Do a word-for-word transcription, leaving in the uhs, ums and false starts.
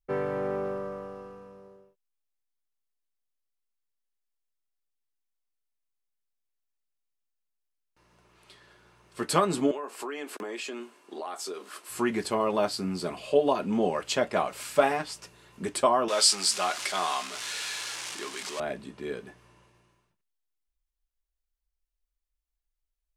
For tons more free information, lots of free guitar lessons, and a whole lot more, check out fast guitar lessons dot com. You'll be glad you did.